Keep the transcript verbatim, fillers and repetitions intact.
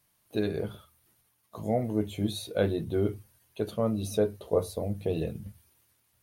Ter Grand Brutus allée deux, quatre-vingt-dix-sept, trois cents Cayenne